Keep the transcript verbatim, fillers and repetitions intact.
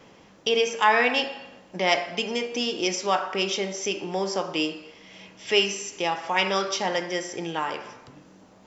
It is ironic that dignity is what patients seek most of they face their final challenges in life.